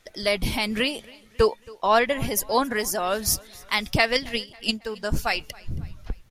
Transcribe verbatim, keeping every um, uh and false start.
led Henry to order his own reserves and cavalry into the fight.